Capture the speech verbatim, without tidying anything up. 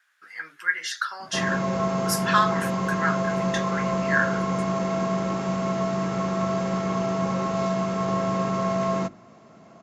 and British culture was powerful throughout the Victorian era.